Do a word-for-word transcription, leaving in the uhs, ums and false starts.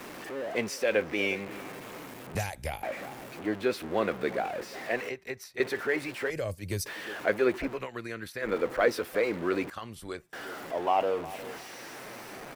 instead of being that guy. You're just one of the guys. And it, it's it's a crazy trade-off, because I feel like people don't really understand that the price of fame really comes with a lot of